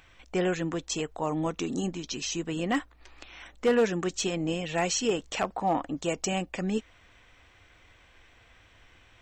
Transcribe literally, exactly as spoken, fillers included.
Delo Rinpoche kor ngotu nyingdu chik shubayina. Delo Rinpoche ni Rashi Kyabkon Geten Kamik